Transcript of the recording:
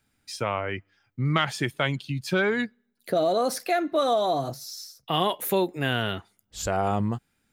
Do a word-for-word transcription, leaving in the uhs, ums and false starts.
So, massive thank you to Carlos Campos, Art Faulkner, Sam